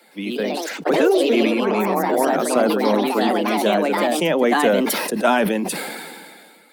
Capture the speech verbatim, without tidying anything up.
things. But this is maybe even more outside the norm for you guys. I can't wait to, to dive into